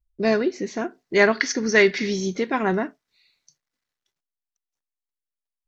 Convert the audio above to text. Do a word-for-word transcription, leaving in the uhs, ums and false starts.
Bah oui, c'est ça. Et alors, qu'est-ce que vous avez pu visiter par là-bas?